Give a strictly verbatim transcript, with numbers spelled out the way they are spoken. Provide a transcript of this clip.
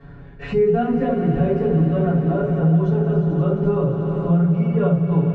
शेजारच्या मिठाईच्या दुकानातला समोसाचा सुगंध स्वर्गीय असतो.